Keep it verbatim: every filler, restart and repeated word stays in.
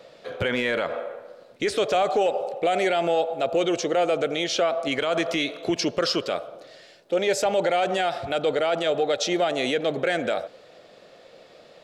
premijera. Isto tako planiramo na području grada Drniša i graditi kuću pršuta. To nije samo gradnja, nadogradnja, obogaćivanje jednog brenda.